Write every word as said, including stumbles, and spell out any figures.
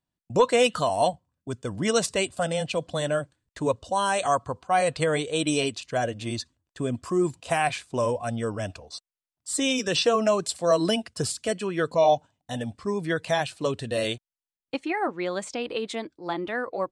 Book a call with the Real Estate Financial Planner to apply our proprietary eighty-eight strategies to improve cash flow on your rentals. See the show notes for a link to schedule your call and improve your cash flow today. If you're a real estate agent, lender, or